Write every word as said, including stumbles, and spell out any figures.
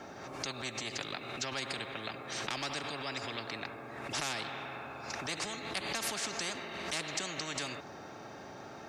তাকবীর দিয়ে ফেললাম, জবাই করে ফেললাম, আমাদের কোরবানি হলো কিনা? ভাই দেখুন, একটা পশুতে একজন দুজন